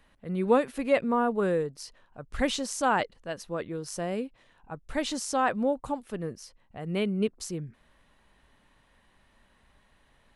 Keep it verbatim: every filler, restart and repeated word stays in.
And you won't forget my words. A precious sight, that's what you'll say. A precious sight more confidence, and then nips him.